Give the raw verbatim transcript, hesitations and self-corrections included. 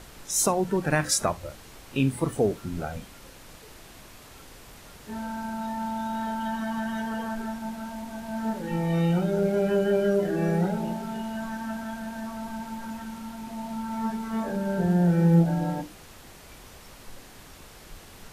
sal tot regstappe en vervolging lei.